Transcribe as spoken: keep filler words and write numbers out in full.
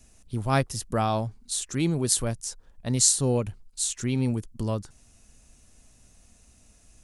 He wiped his brow, streaming with sweat, and his sword, streaming with blood.